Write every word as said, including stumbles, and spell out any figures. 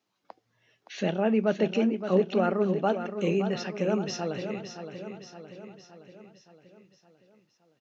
Ferrari batekin auto arrunt bat egin dezakedan bezalaxe.